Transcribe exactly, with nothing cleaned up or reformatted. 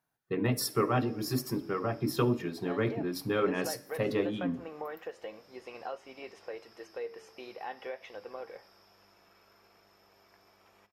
They met sporadic resistance from Iraqi soldiers and irregulars yeah, known as like Fedayeen. Something more interesting, using an L C D display to display the speed and direction of the motor.